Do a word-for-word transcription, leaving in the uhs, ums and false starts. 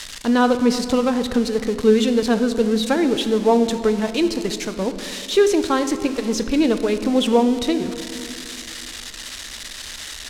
And now that Missus Tulliver had come to the conclusion that her husband was very much in the wrong to bring her into this trouble, she was inclined to think that his opinion of Wakem was wrong too.